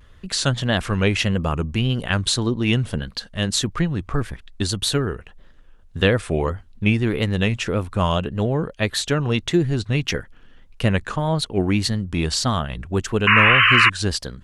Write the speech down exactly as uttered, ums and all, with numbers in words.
Such an affirmation about a being absolutely infinite and supremely perfect is absurd. Therefore, neither in the nature of God nor externally to his nature can a cause or reason be assigned which would annul his existence.